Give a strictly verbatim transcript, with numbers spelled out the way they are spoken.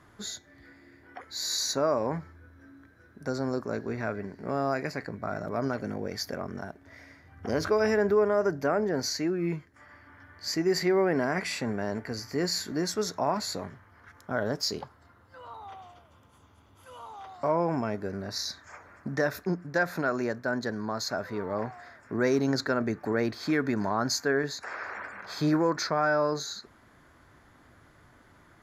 So, doesn't look like we have any. Well, I guess I can buy that, but I'm not gonna waste it on that. Let's go ahead and do another dungeon. See we see this hero in action, man, because this this was awesome. All right, let's see. Oh my goodness. Def definitely a dungeon must-have hero. Rating is gonna be great. Here be monsters. Hero trials.